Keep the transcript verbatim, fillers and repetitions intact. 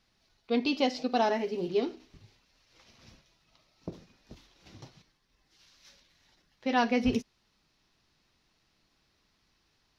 Twenty chest के ऊपर आ रहा है जी मीडियम। फिर आ गया जी